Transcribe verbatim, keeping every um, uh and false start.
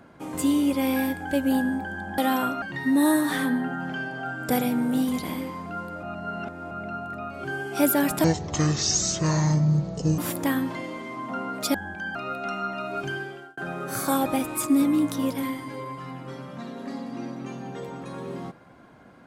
دیره، ببین را ما هم داره میره. هزار تا قسم گفتم چه خوابت نمیگیره.